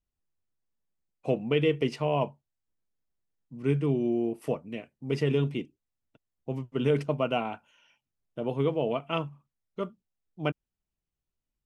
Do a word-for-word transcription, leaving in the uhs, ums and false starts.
ผมไม่ได้ไปชอบฤดูฝนเนี่ยไม่ใช่เรื่องผิดเพราะมันเป็นเรื่องธรรมดาแต่บางคนก็บอกว่าอ้าวก็มัน